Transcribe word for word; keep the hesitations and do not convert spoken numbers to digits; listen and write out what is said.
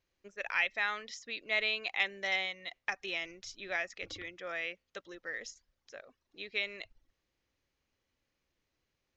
things that I found sweep netting, and then at the end you guys get to enjoy the bloopers. So you can